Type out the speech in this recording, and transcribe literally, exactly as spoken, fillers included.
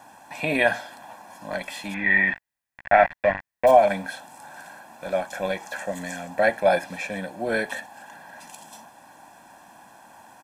here I'll actually use cast iron filings that I collect from our brake lathe machine at work.